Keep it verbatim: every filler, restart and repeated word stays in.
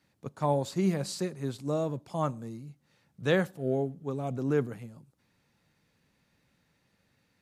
because he has set his love upon me. Therefore will I deliver him.